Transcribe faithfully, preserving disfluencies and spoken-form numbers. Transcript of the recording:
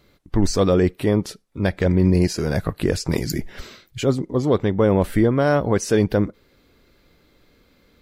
plusz adalékként nekem, mint nézőnek, aki ezt nézi. És az, az volt még bajom a filmmel, hogy szerintem